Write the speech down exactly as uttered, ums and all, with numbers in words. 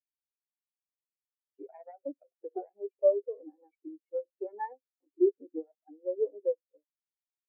Sie arbeitet als Schlüsselangestellte in einer Speditionsfirma und lebt mit ihrer Familie in Bristol.